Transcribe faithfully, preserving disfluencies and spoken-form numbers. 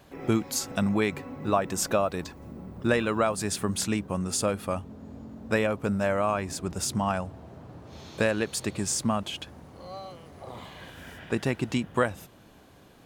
Boots and wig lie discarded. Layla rouses from sleep on the sofa. They open their eyes with a smile. Their lipstick is smudged. They take a deep breath.